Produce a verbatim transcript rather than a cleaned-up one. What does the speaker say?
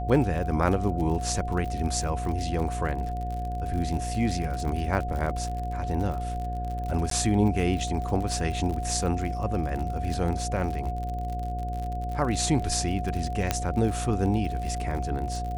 When there, the man of the world separated himself from his young friend, of whose enthusiasm he had perhaps had enough, and was soon engaged in conversation with sundry other men of his own standing. Harry soon perceived that his guest had no further need of his countenance,